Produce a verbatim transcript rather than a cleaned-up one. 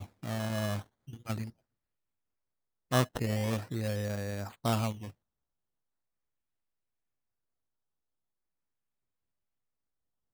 eee, ninggalin oke, iya iya iya, paham.